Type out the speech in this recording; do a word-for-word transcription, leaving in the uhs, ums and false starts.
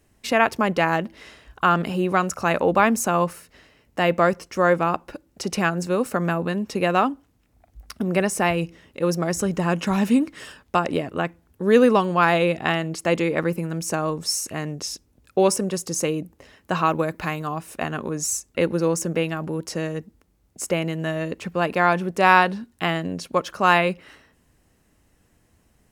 Shout out to my dad. Um, he runs Clay all by himself. They both drove up to Townsville from Melbourne together. I'm going to say it was mostly dad driving, but yeah, like really long way, and they do everything themselves, and awesome just to see the hard work paying off. And it was it was awesome being able to stand in the Triple Eight garage with dad and watch Clay.